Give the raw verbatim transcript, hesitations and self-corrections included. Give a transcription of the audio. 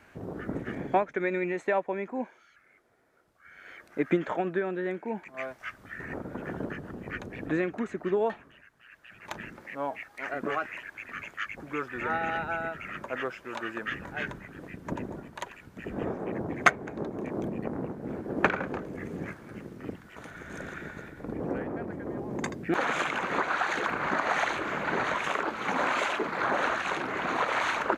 Oh, je te mets une Winchester en premier coup. Et puis une trente-deux en deuxième coup. Ouais. Deuxième coup, c'est coup droit. Non, à droite. Coup gauche, deuxième. À, à gauche, le deuxième. Allez. Non.